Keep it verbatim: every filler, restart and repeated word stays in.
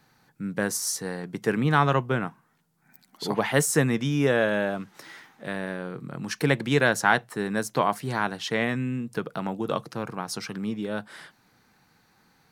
بس بترمين على ربنا. صح. وبحس ان دي مشكلة كبيرة ساعات ناس تقع فيها علشان تبقى موجود اكتر على السوشيال ميديا،